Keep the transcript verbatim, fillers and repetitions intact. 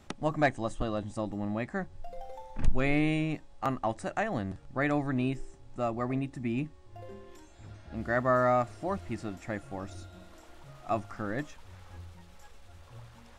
Welcome back to Let's Play Legend of Zelda Wind Waker. Way on Outset Island, right underneath the where we need to be, and grab our uh, fourth piece of the Triforce of Courage.